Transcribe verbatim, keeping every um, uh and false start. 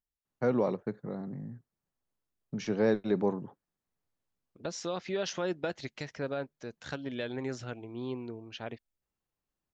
حلو على فكرة يعني، مش غالي برضه. بس هو في بقى شويه بقى تريكات كده بقى، انت تخلي الاعلان يظهر لمين ومش عارف.